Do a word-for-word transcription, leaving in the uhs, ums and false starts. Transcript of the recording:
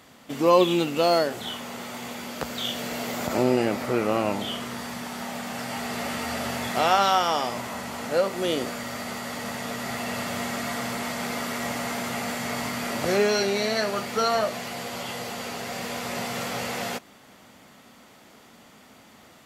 It glows in the dark. I'm gonna put it on. Ah, help me. Hell yeah, what's up?